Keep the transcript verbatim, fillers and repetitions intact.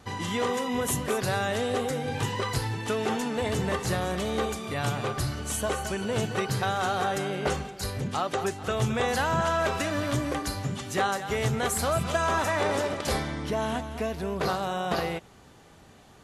यूं मुस्कुराए तुमने न जाने क्या सपने दिखाए। अब तो मेरा दिल जागे न सोता है, क्या करूं हाय।